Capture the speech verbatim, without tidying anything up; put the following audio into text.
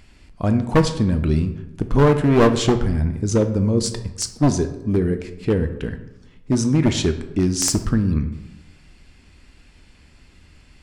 Unquestionably, the poetry of Chopin is of the most exquisite lyric character. His leadership is supreme.